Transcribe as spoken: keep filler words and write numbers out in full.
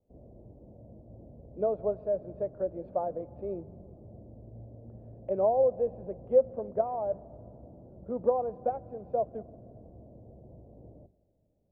Notice what it says in Second Corinthians five eighteen. And all of this is a gift from God, who brought us back to himself through